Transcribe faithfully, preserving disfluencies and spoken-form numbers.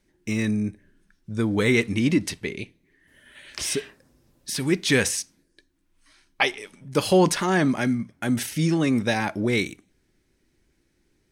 in the way it needed to be. So, so it just, I, the whole time I'm, I'm feeling that weight.